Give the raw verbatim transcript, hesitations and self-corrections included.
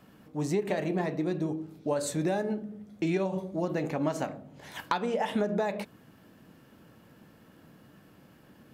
wasiirka arrimaha dibaddu waa Suudaan iyo wadanka Masar. Abiy Ahmed baa